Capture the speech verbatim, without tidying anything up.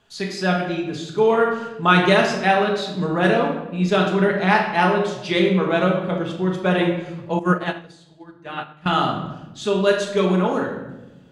six seventy the score. My guest, Alex Moretto. He's on Twitter at Alex J Moretto. Covers sports betting over at the score dot com. So let's go in order.